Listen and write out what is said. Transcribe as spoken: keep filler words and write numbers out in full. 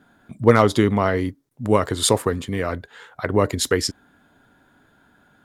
when I was doing my work as a software engineer, I'd I'd work in spaces